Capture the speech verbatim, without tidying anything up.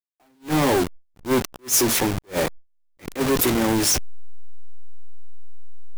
I know we'll get it from there, and everything else